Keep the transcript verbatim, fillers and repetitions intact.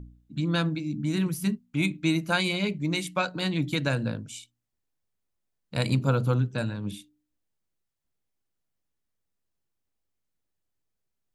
Bilmem bi- bilir misin? Büyük Britanya'ya güneş batmayan ülke derlermiş. Yani imparatorluk derlermiş.